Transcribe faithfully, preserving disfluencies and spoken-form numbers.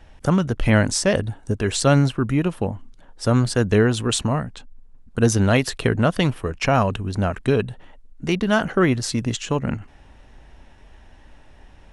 Some of the parents said that their sons were beautiful. Some said theirs were smart. But as the knights cared nothing for a child who was not good, they did not hurry to see these children.